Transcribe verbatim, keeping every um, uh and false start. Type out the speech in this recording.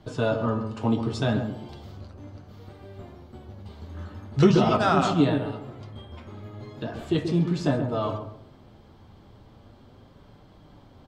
or twenty percent. Luciana. That fifteen percent though.